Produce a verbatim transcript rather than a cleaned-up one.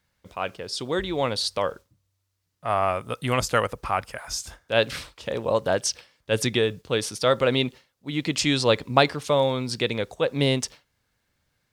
podcast. So where do you want to start? Uh, you want to start with a podcast. That okay? Well, that's that's a good place to start. But I mean, you could choose like microphones, getting equipment.